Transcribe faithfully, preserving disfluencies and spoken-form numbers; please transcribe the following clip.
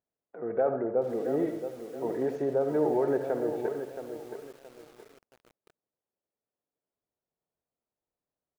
دبليو دبليو اي واي سي دبليو وورلد تشامبيونشيب.